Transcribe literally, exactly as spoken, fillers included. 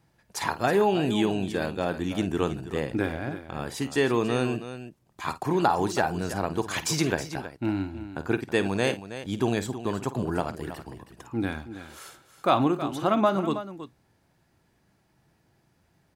자가용, 자가용 이용자가 늘긴 늘었는데 네. 어, 실제로는 밖으로 나오지 않는 사람도 같이 증가했다. 음. 그렇기 때문에 이동의 속도는 조금 올라갔다 이렇게 보는 겁니다. 네. 그러니까 아무래도 사람 많은 곳